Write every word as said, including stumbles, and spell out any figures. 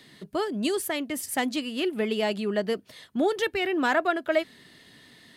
New scientist சஞ்சிகையில் வெளியாகியுள்ளது. மூன்று பேரின் மரபணுக்களை